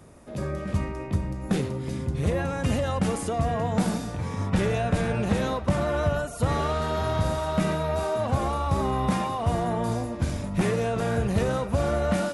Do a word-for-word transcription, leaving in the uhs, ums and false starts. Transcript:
Heaven help us all. Heaven help us all. Heaven help us.